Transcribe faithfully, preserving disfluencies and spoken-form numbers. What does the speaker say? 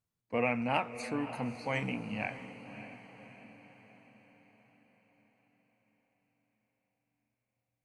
But I'm not through complaining yet.